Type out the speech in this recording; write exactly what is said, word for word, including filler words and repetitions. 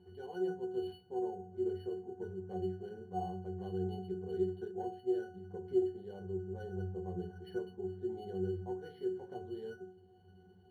Działania to też sporą ilość środków pozyskaliśmy na tak zwane miękkie projekty. Łącznie blisko pięć miliardów zainwestowanych środków w tym minionym okresie pokazuje